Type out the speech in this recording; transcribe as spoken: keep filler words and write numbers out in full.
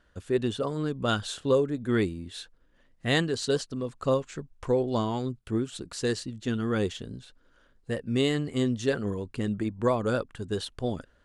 if it is only by slow degrees, and a system of culture prolonged through successive generations, that men in general can be brought up to this point.